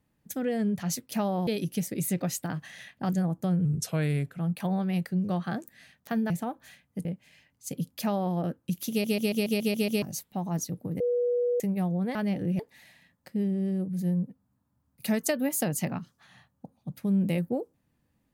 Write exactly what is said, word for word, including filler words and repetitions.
툴은 다 쉽게 익힐 수 있을 것이다 라는 어떤 저의 그런 경험에 근거한 판단에서 이제, 이제 익혀 익히게 싶어가지고 같은 경우는 판에 의해 그 무슨 결제도 했어요. 제가 돈 내고